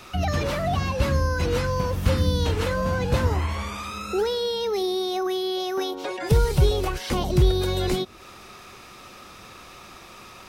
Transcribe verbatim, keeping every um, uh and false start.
Lulu ya Lulu, في لولو. وي وي وي وي دودي لحق ليلي.